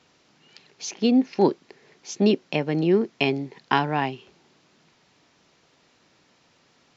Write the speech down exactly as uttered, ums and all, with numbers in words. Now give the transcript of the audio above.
Skinfood Snip Avenue and Arai